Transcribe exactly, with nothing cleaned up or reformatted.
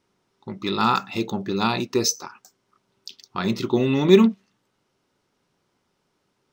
Compilar, recompilar e testar. Ó, entre com um número.